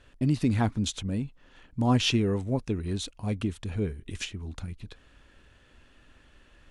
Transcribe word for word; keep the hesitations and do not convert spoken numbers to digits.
Anything happens to me, my share of what there is, I give to her, if she will take it.